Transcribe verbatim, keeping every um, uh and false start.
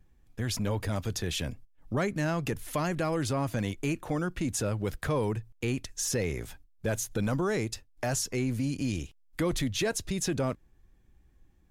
There's no competition. Right now, get five dollars off any eight-corner pizza with code eight save. That's the number eight, S A V E. Go to jets pizza dot com.